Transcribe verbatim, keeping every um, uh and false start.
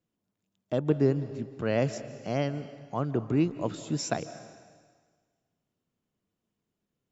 abandoned, depressed, and on the brink of suicide.